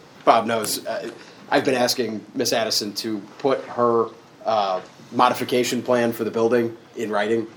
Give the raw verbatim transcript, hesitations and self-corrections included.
Bob knows, uh, I've been asking Miss Addison to put her uh, modification plan for the building in writing.